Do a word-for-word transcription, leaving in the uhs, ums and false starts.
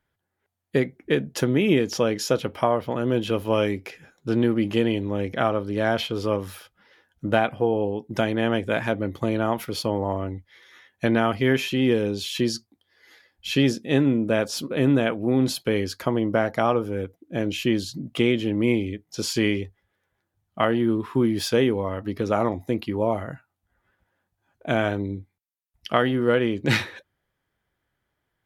it it to me it's like such a powerful image of like the new beginning, like out of the ashes of that whole dynamic that had been playing out for so long. And now here she is, she's she's in that in that wound space, coming back out of it, and she's gauging me to see, are you who you say you are? Because I don't think you are. And are you ready?